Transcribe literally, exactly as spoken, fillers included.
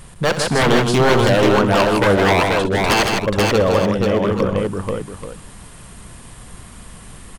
Next morning, he and Harry went out for a walk to the top of the hill in the neighborhood.